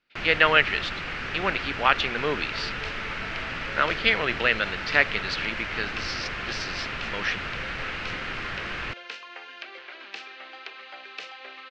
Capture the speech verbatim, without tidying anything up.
He had no interest. He wanted to keep watching the movies. Now, we can't really blame it on the tech industry because this is, this is motion